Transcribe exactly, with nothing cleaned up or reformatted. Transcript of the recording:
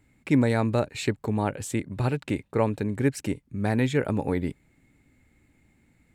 ꯀꯤ ꯃꯌꯥꯝꯕ ꯁꯤꯕꯀꯨꯃꯥꯔ ꯑꯁꯤ ꯚꯥꯔꯠꯀꯤ ꯀ꯭ꯔꯣꯝꯞꯇꯟ ꯒ꯭ꯔꯤꯚꯁꯀꯤ ꯃꯦꯅꯦꯖꯔ ꯑꯃ ꯑꯣꯏꯔꯤ꯫